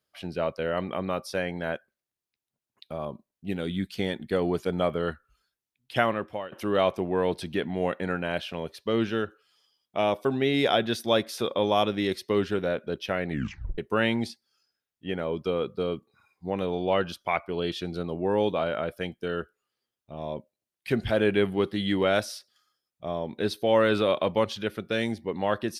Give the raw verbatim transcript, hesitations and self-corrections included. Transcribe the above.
options out there. I'm I'm not saying that, um, you know, you can't go with another counterpart throughout the world to get more international exposure. Uh, for me, I just like a lot of the exposure that the Chinese it brings. You know, the the one of the largest populations in the world. I, I think they're uh, competitive with the U S Um, as far as a, a bunch of different things, but market